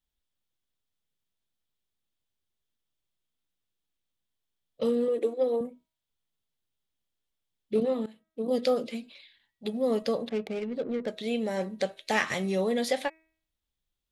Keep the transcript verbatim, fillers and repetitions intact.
Ừ, đúng rồi. Đúng rồi, đúng rồi, tôi cũng thấy đúng rồi, tôi cũng thấy thế. Ví dụ như tập gym mà tập tạ nhiều ấy nó sẽ phát